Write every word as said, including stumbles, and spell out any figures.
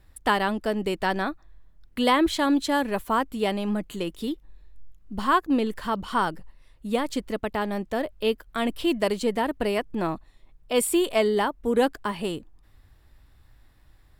तारांकन देताना ग्लॅमशॅमच्या रफात याने म्हटले की, भाग मिल्खा भाग या चित्रपटानंतर एक आणखी दर्जेदार प्रयत्न एस ई एलला पूरक आहे.